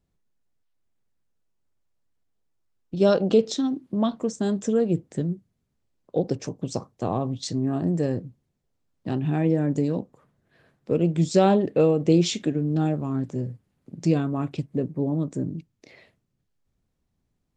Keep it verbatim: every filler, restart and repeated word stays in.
Ya geçen Makro Center'a gittim. O da çok uzakta abicim yani de yani her yerde yok. Böyle güzel e, değişik ürünler vardı. Diğer markette bulamadığım.